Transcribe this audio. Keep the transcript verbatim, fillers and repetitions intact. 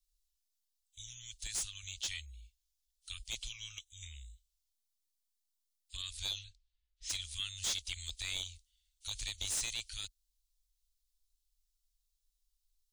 unu Tesaloniceni, capitolul unu. Pavel, Silvan și Timotei către biserica